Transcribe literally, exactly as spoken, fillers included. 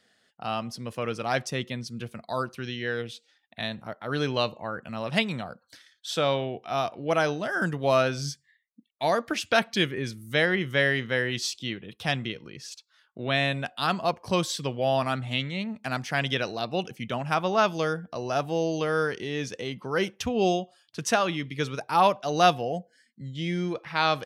um, some of the photos that I've taken, some different art through the years. And I, I really love art and I love hanging art. So uh, what I learned was our perspective is very, very, very skewed. It can be, at least. When I'm up close to the wall and I'm hanging and I'm trying to get it leveled, if you don't have a leveler, a leveler is a great tool to tell you, because without a level, you have